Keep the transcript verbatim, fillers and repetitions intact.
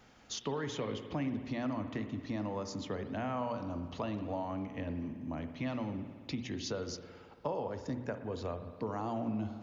story. So I was playing the piano. I'm taking piano lessons right now, and I'm playing along, and my piano teacher says, "Oh, I think that was a brown